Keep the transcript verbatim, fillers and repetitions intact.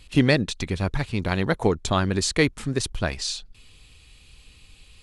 She meant to get her packing done in record time and escape from this place.